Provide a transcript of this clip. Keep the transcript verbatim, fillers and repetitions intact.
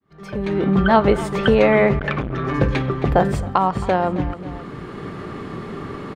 To novice here. That's awesome.